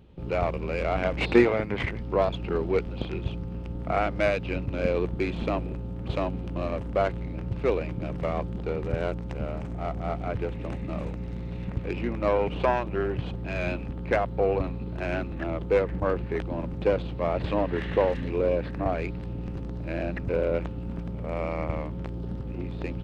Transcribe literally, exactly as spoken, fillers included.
Undoubtedly, I have steel industry roster of witnesses. I imagine there'll be some some uh, backing and filling about uh, that. Uh, I, I, I just don't know. As you know, Saunders and Capel and, and uh, Bev Murphy are going to testify. Saunders called me last night, and uh, uh, he seems